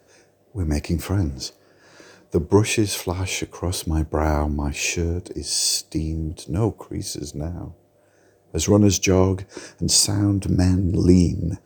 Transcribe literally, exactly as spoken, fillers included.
We're making friends. The brushes flash across my brow. My shirt is steamed, no creases now. As runners jog and sound men lean,